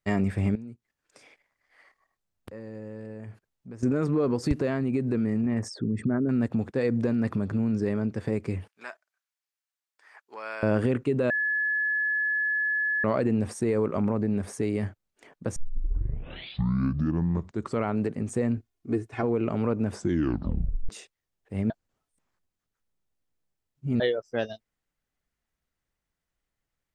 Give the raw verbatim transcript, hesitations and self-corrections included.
يعني فاهمني. آه بس ده نسبة بسيطة يعني جدا من الناس، ومش معنى انك مكتئب ده انك مجنون زي ما انت فاكر، لا. وغير كده العقد النفسية والأمراض النفسية، بس دي لما بتكتر عند الإنسان بتتحول لأمراض نفسية، فاهمني. ايوه فعلا.